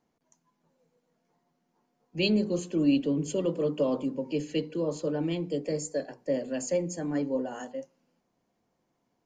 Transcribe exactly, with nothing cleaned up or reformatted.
Venne costruito un solo prototipo che effettuò solamente test a terra senza mai volare.